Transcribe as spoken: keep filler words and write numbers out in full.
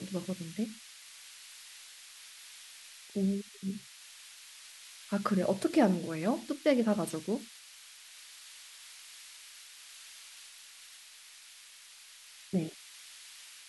누가 그러던데? 오. 아, 그래. 어떻게 하는 거예요? 뚝배기 사가지고. 네.